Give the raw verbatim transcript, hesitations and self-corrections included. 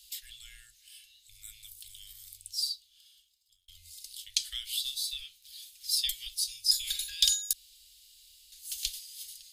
tree layer, and then the bonds. Um, you can crush this up, see what's inside it.